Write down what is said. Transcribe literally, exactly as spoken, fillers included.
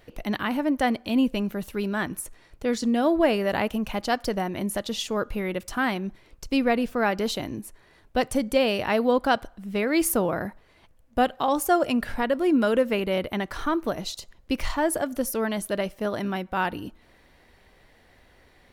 and I haven't done anything for three months. There's no way that I can catch up to them in such a short period of time to be ready for auditions. But today I woke up very sore, but also incredibly motivated and accomplished because of the soreness that I feel in my body.